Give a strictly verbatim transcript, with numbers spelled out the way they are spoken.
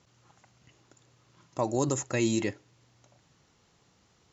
погода в каире